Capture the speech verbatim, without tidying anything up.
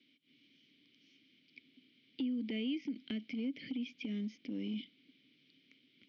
Иудаизм – ответ христианству.